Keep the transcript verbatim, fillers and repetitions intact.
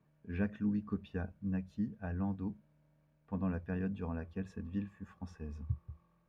Jacques-Louis Coppiat naquit à Landau pendant la période durant laquelle cette ville fut française.